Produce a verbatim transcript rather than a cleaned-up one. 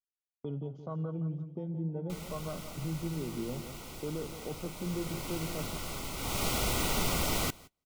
Böyle doksanların müziklerini dinlemek bana huzur veriyor. Böyle ototune dedikleri takım